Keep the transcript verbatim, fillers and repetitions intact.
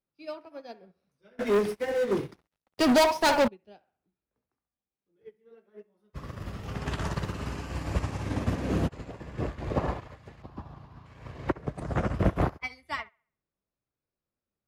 कि अटोमा जानु त्यो बक्साको भित्र